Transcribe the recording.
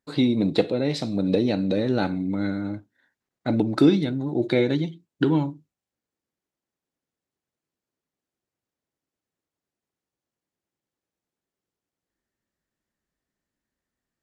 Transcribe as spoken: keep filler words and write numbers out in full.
Khi mình chụp ở đấy xong mình để dành để làm, à, album cưới vẫn ok đó chứ, đúng không?